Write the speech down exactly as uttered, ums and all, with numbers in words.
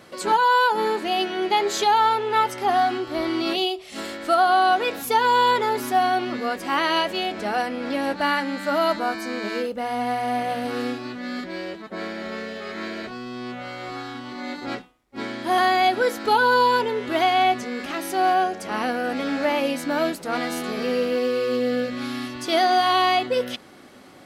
Dwarving then shone that company, for it son, oh son, what have ye done? You're bound for Botany Bay. I was born and bred in Castletown and raised most honestly, till I became